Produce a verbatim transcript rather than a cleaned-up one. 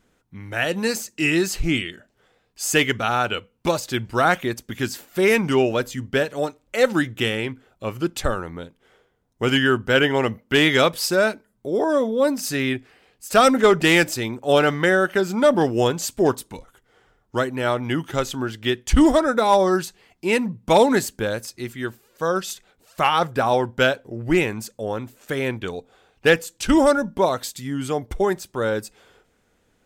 Madness is here. Say goodbye to busted brackets because FanDuel lets you bet on every game of the tournament. Whether you're betting on a big upset or a one seed, it's time to go dancing on America's number one sportsbook. Right now, new customers get two hundred dollars in bonus bets if your first five dollars bet wins on FanDuel. That's two hundred bucks to use on point spreads